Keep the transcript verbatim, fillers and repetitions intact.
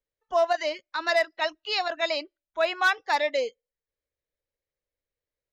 போவது அமரர் கல்கி அவர்களின் பொய்மான் கரடு.